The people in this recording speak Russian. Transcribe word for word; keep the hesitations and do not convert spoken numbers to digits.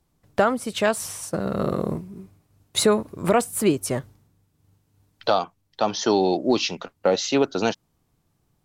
Там сейчас э, все в расцвете. Да, там все очень красиво. Ты знаешь,